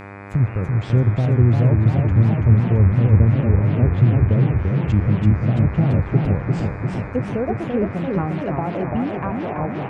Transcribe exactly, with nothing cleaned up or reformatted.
Certify the results of the twenty twenty-four presidential election debate, G P G Center Canvas reports. The certification comes about a week after our